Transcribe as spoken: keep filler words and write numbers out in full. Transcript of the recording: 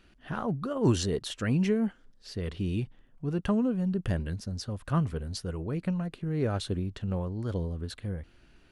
"How goes it, stranger?" said he, with a tone of independence and self-confidence that awakened my curiosity to know a little of his character.